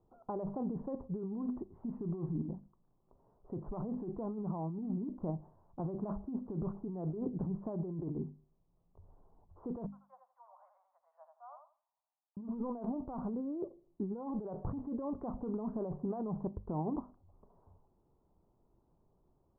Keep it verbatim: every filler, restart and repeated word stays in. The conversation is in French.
à la salle des fêtes de moult Chicheboville. Cette soirée se terminera en musique avec l'artiste burkinabé Drissa Dembélé. Cette association réveille déjà la fin. Nous vous en avons parlé lors de la précédente carte blanche à la CIMAD en septembre.